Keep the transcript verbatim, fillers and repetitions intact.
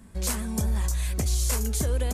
掌握了那深处的